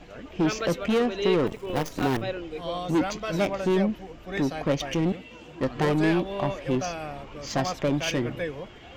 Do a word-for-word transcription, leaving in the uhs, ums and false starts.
His appeal failed last month, which led him to question the timing of his suspension.